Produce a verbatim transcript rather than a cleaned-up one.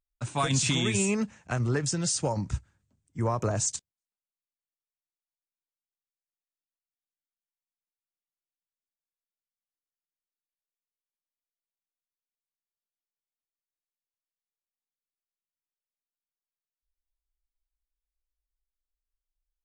A fine that's cheese. Green and lives in a swamp. You are blessed.